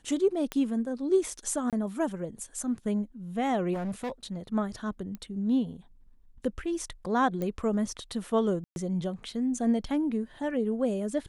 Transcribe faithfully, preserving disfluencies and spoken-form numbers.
Should you make even the least sign of reverence, something very unfortunate might happen to me." The priest gladly promised to follow these injunctions, and the Tengu hurried away as if